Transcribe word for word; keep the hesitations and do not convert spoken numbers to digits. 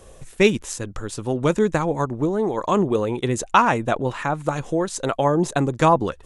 "Faith," said Perceval, "whether thou art willing or unwilling, it is I that will have thy horse and arms and the goblet."